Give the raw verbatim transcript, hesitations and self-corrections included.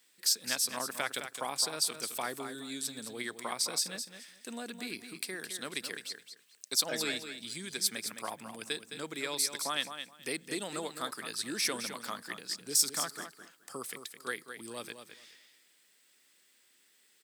and that's an artifact of the process, of the fiber you're using and the way you're processing it, then let it be. Who cares? Nobody cares. It's only you that's making a problem with it. Nobody else, the client, they, they don't know what concrete is. You're showing them what concrete is. This is concrete. Perfect. Great. We love it.